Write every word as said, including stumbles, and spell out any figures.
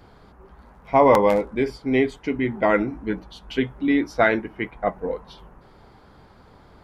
However, this needs to be done with strictly scientific approach.